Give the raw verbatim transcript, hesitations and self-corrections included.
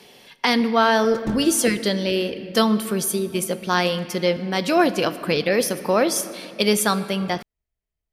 And while we certainly don't foresee this applying to the majority of creators, of course, it is something that